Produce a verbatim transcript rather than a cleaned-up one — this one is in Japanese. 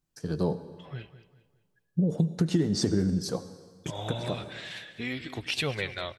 けれど、はい。もうほんと綺麗にしてくれるんですよ。ピッカピカ。ああ、ええ、結構几帳面な